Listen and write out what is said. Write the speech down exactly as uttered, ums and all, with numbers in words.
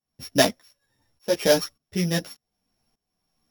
snacks such as peanuts,